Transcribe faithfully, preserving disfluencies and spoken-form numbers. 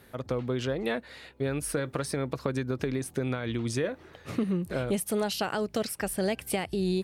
Warto obejrzenia, więc prosimy podchodzić do tej listy na luzie. Jest to nasza autorska selekcja i